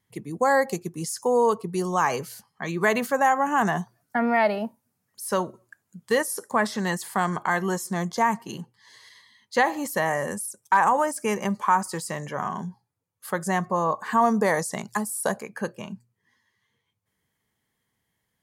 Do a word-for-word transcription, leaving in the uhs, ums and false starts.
It could be work, it could be school, it could be life. Are you ready for that, Rahana? I'm ready. So this question is from our listener, Jackie. Jackie says, I always get imposter syndrome. For example, how embarrassing. I suck at cooking.